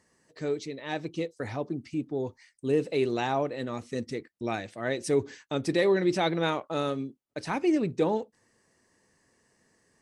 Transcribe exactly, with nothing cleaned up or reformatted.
coach and advocate for helping people live a loud and authentic life. All right. So um, today we're going to be talking about um, a topic that we don't